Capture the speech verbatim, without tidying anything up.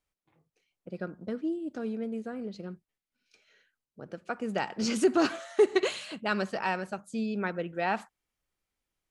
Elle était comme, ben oui, ton human design. J'étais comme, what the fuck is that? Je sais pas. Là, elle m'a, elle m'a sorti My Body Graph.